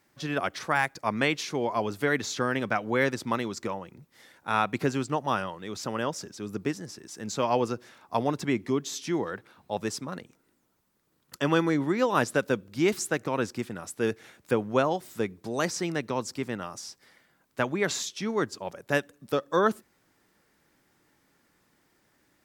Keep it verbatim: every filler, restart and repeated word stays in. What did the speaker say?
I tracked, I made sure I was very discerning about where this money was going uh, because it was not my own, it was someone else's, it was the business's. And so I was a, I wanted to be a good steward of this money. And when we realize that the gifts that God has given us, the, the wealth, the blessing that God's given us, that we are stewards of it, that the earth